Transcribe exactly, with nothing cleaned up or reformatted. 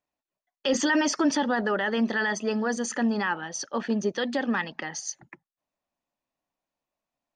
És la més conservadora d'entre les llengües escandinaves, o fins i tot germàniques.